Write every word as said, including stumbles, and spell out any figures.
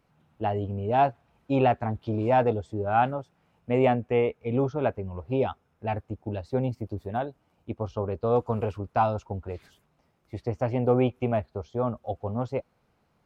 la dignidad y la tranquilidad de los ciudadanos mediante el uso de la tecnología, la articulación institucional y por sobre todo con resultados concretos. Si usted está siendo víctima de extorsión o conoce